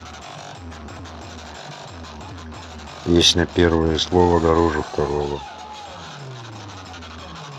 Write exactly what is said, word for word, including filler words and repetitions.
Песня «Первое слово дороже второго».